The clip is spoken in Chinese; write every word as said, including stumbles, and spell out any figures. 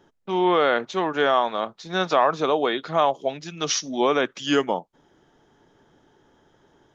对，就是这样的。今天早上起来我一看，黄金的数额在跌嘛，